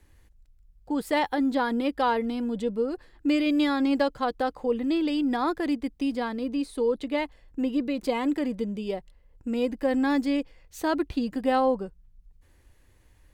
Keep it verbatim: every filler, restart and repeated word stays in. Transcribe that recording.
कुसै अनजाने कारणें मूजब मेरे ञ्याणे दा खाता खोह्लने लेई नांह् करी दित्ती जाने दी सोच गै मिगी बेचैन करी दिंदी ऐ। मेद करनां जे सब ठीक गै होग।